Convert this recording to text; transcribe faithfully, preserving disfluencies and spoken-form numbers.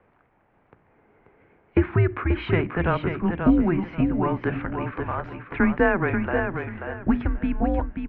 If we appreciate that others will always see the world differently from us through their own lens, we can be more